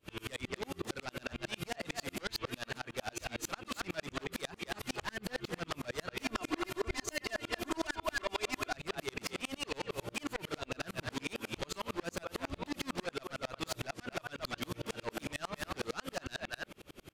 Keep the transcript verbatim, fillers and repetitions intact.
yaitu berlangganan tiga Edisonverse dengan harga asli seratus lima ribu rupiah, tapi Anda cuma membayar lima puluh ribu rupiah saja. Buruan, promo ini berakhir di edisi ini loh. Info berlangganan hubungi nol dua satu tujuh dua delapan nol nol delapan delapan tujuh atau email ke langganan